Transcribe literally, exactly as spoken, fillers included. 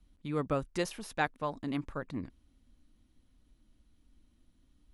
You are both disrespectful and impertinent.